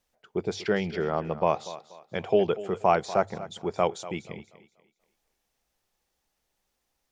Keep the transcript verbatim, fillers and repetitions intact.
with a stranger on the bus and hold it for five seconds without speaking.